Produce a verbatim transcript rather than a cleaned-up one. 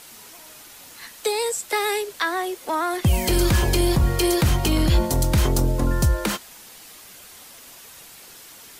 This time I want you, you, you, you.